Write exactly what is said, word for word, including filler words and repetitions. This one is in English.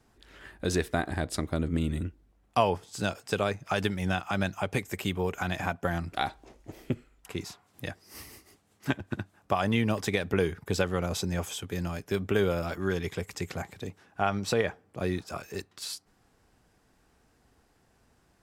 as if that had some kind of meaning. Oh, no, did I? I didn't mean that. I meant I picked the keyboard and it had brown ah. keys. Yeah. But I knew not to get blue because everyone else in the office would be annoyed. The blue are like really clickety-clackety. Um, so yeah, I, I it's...